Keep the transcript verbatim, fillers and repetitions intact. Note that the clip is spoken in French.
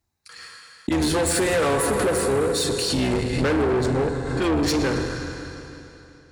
Ils ont fait un faux plafond, ce qui est, malheureusement, peu original.